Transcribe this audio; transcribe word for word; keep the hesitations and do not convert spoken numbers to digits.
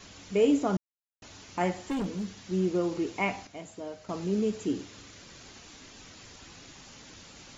Based on I think we will react as a community.